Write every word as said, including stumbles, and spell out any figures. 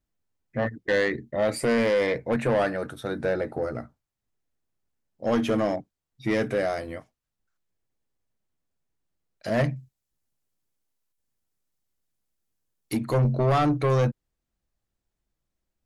Ok, hace ocho años que tú saliste de la escuela. Ocho no, siete años. ¿Eh? ¿Y con cuánto de